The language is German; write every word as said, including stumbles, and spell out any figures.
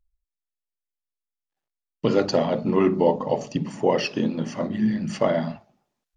Britta hat null Bock auf die bevorstehende Familienfeier.